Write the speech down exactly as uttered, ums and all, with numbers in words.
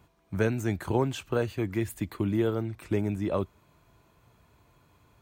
Wenn Synchronsprecher gestikulieren, klingen sie authentisch.